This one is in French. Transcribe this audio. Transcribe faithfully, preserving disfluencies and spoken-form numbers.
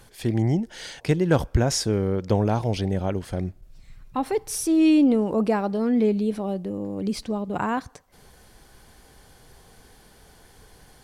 féminines. Quelle est leur place euh, dans l'art en général aux femmes ? En fait, si nous regardons les livres de l'histoire de l'art,